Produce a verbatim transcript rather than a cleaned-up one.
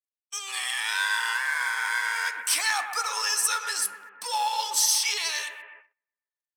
Capitalism is bullshit!